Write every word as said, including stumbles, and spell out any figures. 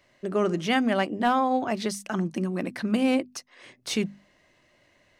to go to the gym. You're like, no, I just, I don't think I'm going to commit to